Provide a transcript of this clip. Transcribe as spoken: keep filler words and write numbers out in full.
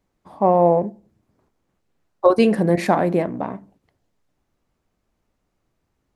然后头顶可能少一点吧。